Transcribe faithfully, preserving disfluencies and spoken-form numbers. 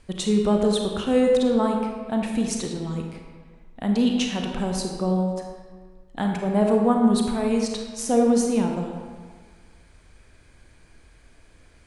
The two brothers were clothed alike and feasted alike, and each had a purse of gold, and whenever one was praised, so was the other.